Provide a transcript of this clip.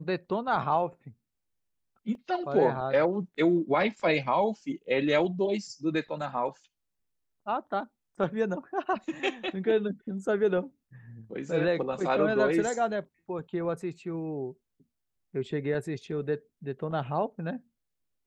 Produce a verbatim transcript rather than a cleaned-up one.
Detona Ralph. Então, Falei pô, errado. é o, é o Wi-Fi Ralph, ele é o dois do Detona Ralph. Ah, tá. Sabia não. Nunca, não, não sabia não. Pois Mas é, é, pô, lançaram então o deve ser dois. legal, né? Porque eu assisti o. Eu cheguei a assistir o Det- Detona Ralph, né?